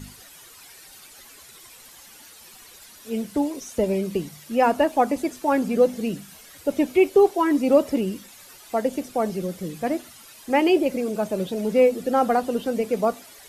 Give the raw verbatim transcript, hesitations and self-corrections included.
Into seventy, ये आता है forty six point zero three, तो fifty two point zero three, forty six point zero three, correct. मैं नहीं देख रही उनका सोल्यूशन, मुझे इतना बड़ा सोल्यूशन देके बहुत